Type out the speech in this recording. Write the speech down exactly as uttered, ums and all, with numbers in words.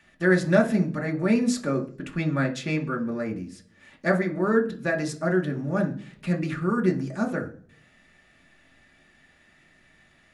There is nothing but a wainscot between my chamber and milady's. Every word that is uttered in one can be heard in the other.